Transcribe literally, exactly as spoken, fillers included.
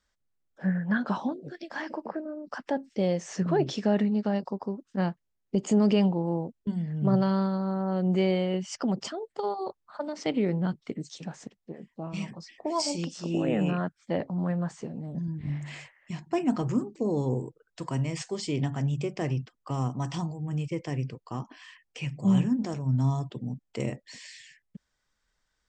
うん、なんか本当に外国の方ってすごいうん。気軽に外国、あ、別の言語をうん。学んで、しかもちゃんと話せるようになってる気がするというか、なんね、かそこは不思本当すごいよ議。なって思いますよね。うん。やっぱりなんか文法とかね、少しなんか似てたりとか、まあ単語も似てたりとか、結構あうん。るんだろうなと思って。